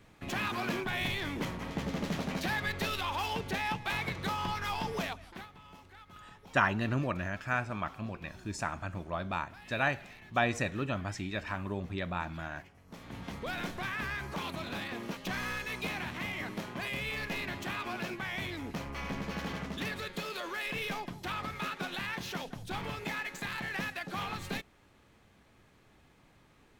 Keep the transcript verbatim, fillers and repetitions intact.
Traveling band, take me to the hotel, back and gone, oh well. จ่ายเงินทั้งหมดนะฮะค่าสมัครทั้งหมดเนี่ยคือ สามพันหกร้อย บาทจะได้ใบเสร็จลดหย่อนภาษีจากทางโรงพยาบาลมา